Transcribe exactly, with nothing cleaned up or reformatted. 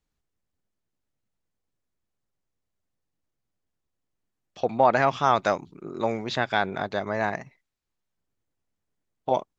ผมบอกได้คร่าวๆแต่ลงวิชาการอาจจะไม่ได้เพราะ